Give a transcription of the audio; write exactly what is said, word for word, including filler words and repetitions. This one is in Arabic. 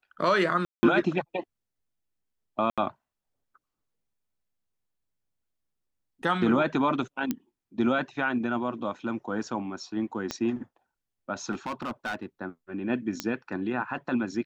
اه يا عم دلوقتي في حاجات. اه كمل. دلوقتي برضو في عندي دلوقتي في عندنا برضو افلام كويسه وممثلين كويسين. بس الفتره بتاعت الثمانينات بالذات كان ليها حتى المزيكا